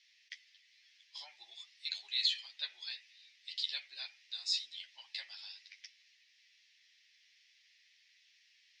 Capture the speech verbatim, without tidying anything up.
Rambourg, écroulé sur un tabouret, et qui l'appela d'un signe en camarade.